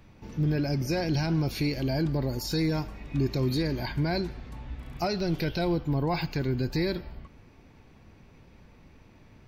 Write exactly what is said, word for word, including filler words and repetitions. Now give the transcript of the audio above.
من الأجزاء الهامة في العلبة الرئيسية لتوزيع الأحمال. أيضا كتاوة مروحة الرادياتير،